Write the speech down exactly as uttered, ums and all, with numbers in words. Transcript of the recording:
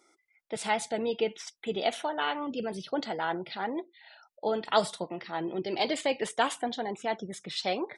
Das heißt, bei mir gibt es P D F-Vorlagen, die man sich runterladen kann und ausdrucken kann. Und im Endeffekt ist das dann schon ein fertiges Geschenk.